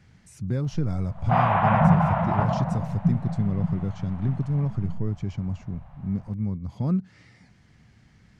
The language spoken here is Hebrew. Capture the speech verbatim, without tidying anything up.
הסבר שלה על הפער בין הצרפתים, איך שצרפתים כותבים על אוכל ואיך שאנגלים כותבים על אוכל, יכול להיות שיש שם משהו מאוד מאוד נכון.